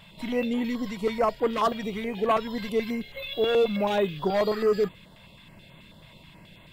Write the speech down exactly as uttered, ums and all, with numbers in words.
ये नीली भी दिखेगी आपको, लाल भी दिखेगी, गुलाबी भी दिखेगी। Oh my God. और ये जो